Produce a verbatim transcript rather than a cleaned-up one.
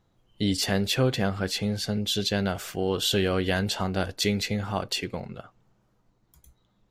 以前秋田和青森之间的服务是由延长的津轻号提供的。